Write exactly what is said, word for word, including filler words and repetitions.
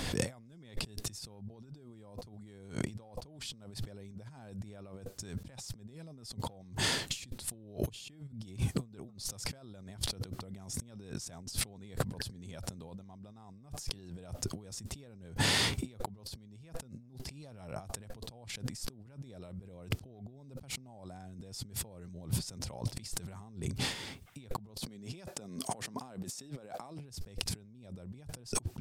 ännu mer kritiskt, så både du och jag tog ju idag torsdag när vi spelar in det här del av ett pressmeddelande som kom tjugotvå och tjugo under onsdagskvällen efter att Uppdrag granskning hade sänds från Ekobrottsmyndigheten då, där man bland annat skriver att, och jag citerar nu, Ekobrottsmyndigheten noterar att reportaget i stora delar berör ett pågående personalärende som är föremål för central tvisteförhandling. Ekobrottsmyndigheten har som arbetsgivare all respekt för en medarbetares upplevelse